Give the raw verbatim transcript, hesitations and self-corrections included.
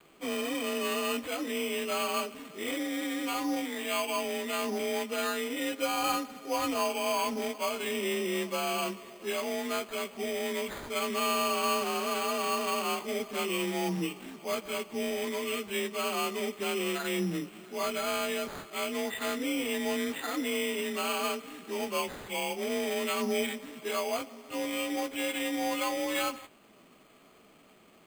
جميلا إنهم يرونه بعيدا ونراه قريبا يوم تكون السماء كالمهل وتكون الجبال كالعهن ولا يسأل حميم حميما يبصرونهم يود المجرم لو يفتح